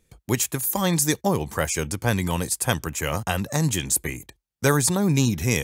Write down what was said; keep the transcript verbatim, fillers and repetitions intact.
which defines the oil pressure depending on its temperature and engine speed. There is no need here